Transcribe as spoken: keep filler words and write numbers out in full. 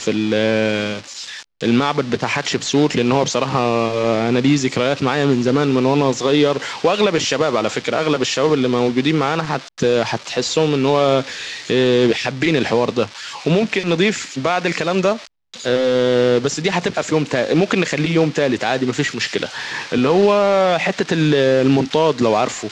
في المعبد بتاع حتشبسوت، لان هو بصراحه انا ليه ذكريات معايا من زمان من وانا صغير، واغلب الشباب على فكره اغلب الشباب اللي موجودين معانا هت هتحسهم ان هو حابين الحوار ده. وممكن نضيف بعد الكلام ده أه بس دي هتبقى في يوم تا... ممكن نخليه يوم ثالث عادي مفيش مشكله، اللي هو حته المنطاد لو عارفه